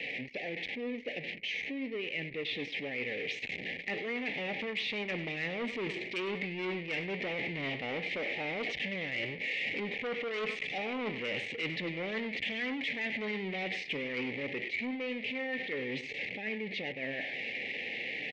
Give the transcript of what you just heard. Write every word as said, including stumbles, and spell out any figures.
are tools of truly ambitious writers. Atlanta author Shana Miles' debut young adult novel, For All Time, incorporates all of this into one time-traveling love story where the two main characters find each other